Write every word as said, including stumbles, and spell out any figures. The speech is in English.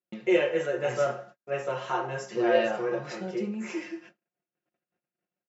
Yeah, it's like there's a there's a hardness to it as to the pancake.